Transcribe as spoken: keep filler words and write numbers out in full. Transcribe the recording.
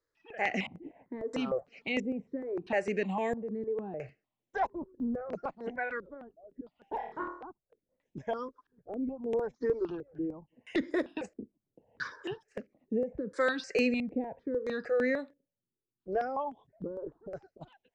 Has he, is he safe? Has he been harmed in any way? No, as a matter of fact, no, I'm getting worked into this deal. Is this the first emu capture of your career? No, but